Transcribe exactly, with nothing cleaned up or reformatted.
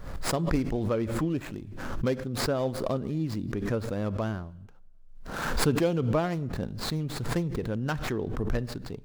Some people very foolishly make themselves uneasy because they are bound. Sir Jonah Barrington seems to think it a natural propensity.